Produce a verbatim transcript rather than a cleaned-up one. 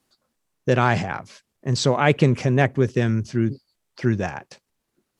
that I have. And so I can connect with them through, through that.